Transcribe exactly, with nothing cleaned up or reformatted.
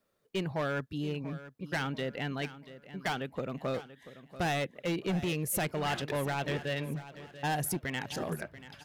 in horror being, in horror being grounded and like grounded, and grounded quote unquote, grounded, quote unquote but in being psychological rather than uh, supernatural. supernatural.